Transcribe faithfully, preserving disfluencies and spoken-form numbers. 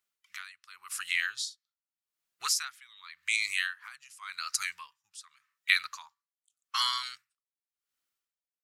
a guy you played with for years. What's that feeling like, being here? How did you find out? Tell me about Hoop Summit, getting the call. Um,